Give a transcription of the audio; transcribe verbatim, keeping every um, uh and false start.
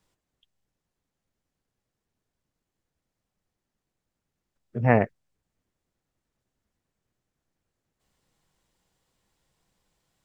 হ্যাঁ,